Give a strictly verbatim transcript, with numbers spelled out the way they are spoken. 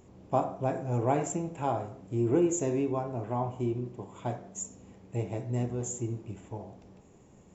but like a rising tide he raised everyone around him to heights they had never seen before